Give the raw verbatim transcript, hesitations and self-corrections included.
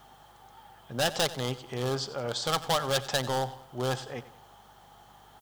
And that technique is a center point rectangle with a